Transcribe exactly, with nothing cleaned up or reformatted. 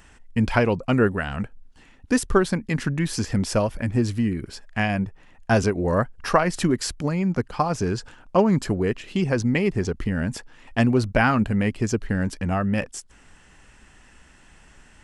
entitled Underground, this person introduces himself and his views, and, as it were, tries to explain the causes owing to which he has made his appearance and was bound to make his appearance in our midst.